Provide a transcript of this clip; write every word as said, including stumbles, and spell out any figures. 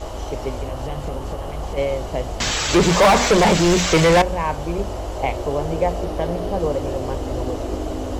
che vedi la gente completamente, cioè, di cose mai viste, inenarrabili. Ecco, quando i gatti stanno in calore mi lo immagino così.